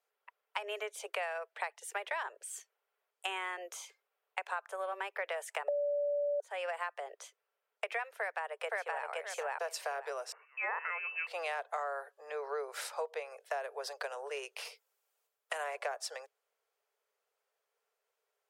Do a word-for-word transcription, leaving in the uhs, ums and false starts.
I needed to go practice my drums. And I popped a little microdose gum. I'll tell you what happened. I drummed for about a good, two, about hours. A good two hours. That's fabulous. Looking at our new roof, hoping that it wasn't going to leak, and I got some...